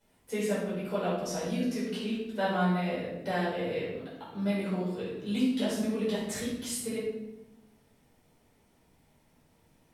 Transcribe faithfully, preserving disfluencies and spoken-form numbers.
Till exempel vi kollar på så här YouTube-klipp där, man, där människor lyckas med olika tricks till